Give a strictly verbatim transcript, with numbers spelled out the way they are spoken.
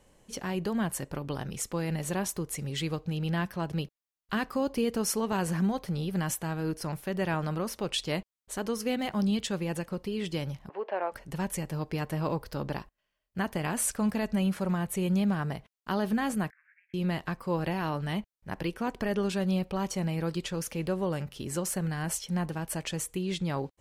Aj domáce problémy spojené s rastúcimi životnými nákladmi. Ako tieto slová zhmotní v nastávajúcom federálnom rozpočte, sa dozvieme o niečo viac ako týždeň, v utorok dvadsiateho piateho októbra. Na teraz konkrétne informácie nemáme, ale v náznaku vidíme ako reálne napríklad predĺženie platenej rodičovskej dovolenky z osemnásť na dvadsaťšesť týždňov,